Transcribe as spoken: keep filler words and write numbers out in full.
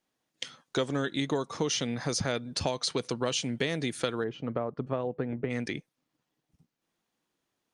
Governor Igor Koshin has had talks with the Russian Bandy Federation about developing bandy.